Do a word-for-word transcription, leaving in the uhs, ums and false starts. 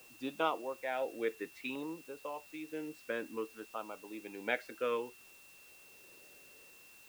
did not work out with the team this offseason. Spent most of his time, I believe, in New Mexico.